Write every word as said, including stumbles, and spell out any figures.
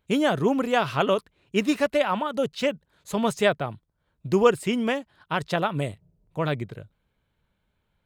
ᱤᱧᱟᱹᱜ ᱨᱩᱢ ᱨᱮᱭᱟᱜ ᱦᱟᱞᱚᱛ ᱤᱫᱤ ᱠᱟᱛᱮ ᱟᱢᱟᱜ ᱫᱚ ᱪᱮᱫ ᱥᱚᱢᱚᱥᱥᱟ ᱛᱟᱢ ? ᱫᱩᱣᱟᱹᱨ ᱥᱤᱧ ᱢᱮ ᱟᱨ ᱪᱟᱞᱟᱜ ᱢᱮ ᱾ (ᱠᱚᱲᱟ ᱜᱤᱫᱨᱟᱹ)